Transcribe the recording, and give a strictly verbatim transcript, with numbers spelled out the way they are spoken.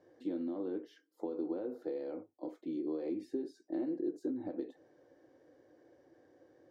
your knowledge for the welfare of the oasis and its inhabitants.